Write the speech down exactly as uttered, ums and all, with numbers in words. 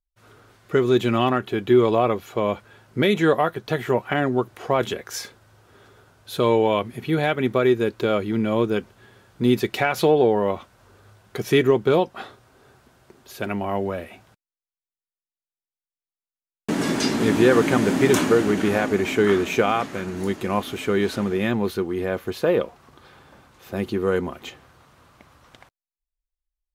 Privilege and honor to do a lot of uh, major architectural ironwork projects. So uh, if you have anybody that uh, you know that needs a castle or a cathedral built, send them our way. If you ever come to Petersburg, we'd be happy to show you the shop, and we can also show you some of the animals that we have for sale. Thank you very much.